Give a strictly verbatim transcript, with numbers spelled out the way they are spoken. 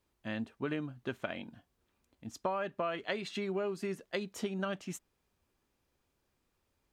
and William Dufayne. Inspired by H G Wells's eighteen ninety-six